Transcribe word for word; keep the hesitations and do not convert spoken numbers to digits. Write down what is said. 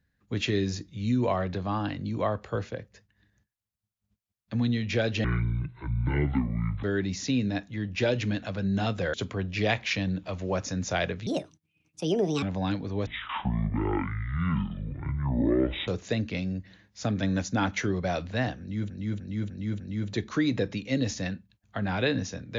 which is you are divine, you are perfect. And when you're judging another, we've already seen that your judgment of another is a projection of what's inside of you. you. So you're moving out of alignment with what's true about you, and you're also thinking something that's not true about them. You've you've you've you've you've decreed that the innocent are not innocent. They're